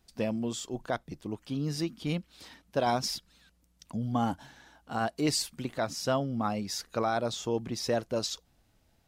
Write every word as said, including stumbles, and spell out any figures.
temos o capítulo quinze, que traz uma a explicação mais clara sobre certas